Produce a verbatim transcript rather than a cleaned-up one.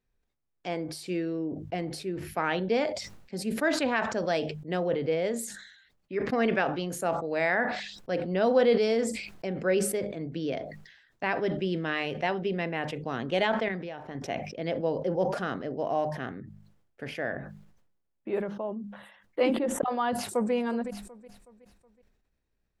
and to, and to find it. Cause you first, you have to like know what it is. Your point about being self-aware, like know what it is, embrace it and be it. That would be my, that would be my magic wand. Get out there and be authentic, and it will, it will come. It will all come for sure. Beautiful. Thank you so much for being on the